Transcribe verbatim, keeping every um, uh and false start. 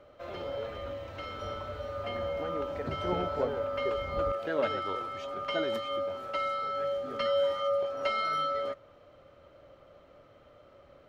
Ne var ya o düştü. Kale düştü de.